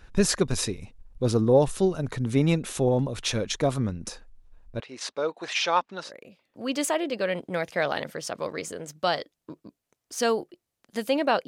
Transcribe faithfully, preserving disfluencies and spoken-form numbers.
Episcopacy was a lawful and convenient form of church government, but he spoke with sharpness. We decided to go to North Carolina for several reasons, but so the thing about